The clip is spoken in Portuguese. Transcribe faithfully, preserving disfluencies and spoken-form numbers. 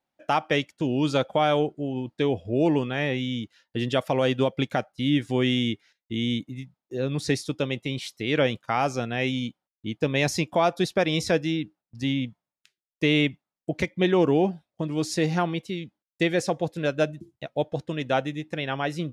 setup aí que tu usa, qual é o, o teu rolo, né? E a gente já falou aí do aplicativo e, e, e eu não sei se tu também tem esteira em casa, né? E, e também, assim, qual a tua experiência de, de ter... O que é que melhorou quando você realmente teve essa oportunidade, oportunidade de treinar mais em